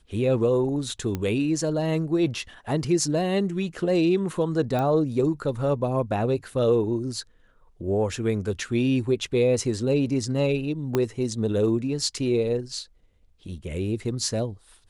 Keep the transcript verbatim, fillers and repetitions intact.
He arose to raise a language, and his land reclaim from the dull yoke of her barbaric foes, watering the tree which bears his lady's name with his melodious tears. He gave himself